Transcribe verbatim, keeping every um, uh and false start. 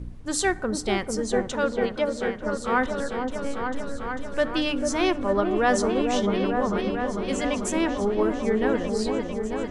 The circumstances are totally different from Arthur's, but the example of resolution in a woman is an example worth your notice.